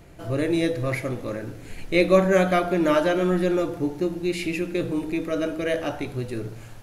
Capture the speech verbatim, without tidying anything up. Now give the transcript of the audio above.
ধরে নিয়ে ধর্ষণ করেন। এ ঘটনা কাউকে না জানানোর জন্য ভুক্তভোগী শিশুকে হুমকি প্রদান করে আতিক হুজুর।